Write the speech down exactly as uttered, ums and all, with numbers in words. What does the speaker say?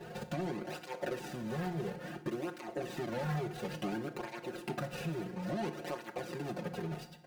Теперь, что россияне при этом усираются, что они против стукачей. Вот в чем непоследовательность.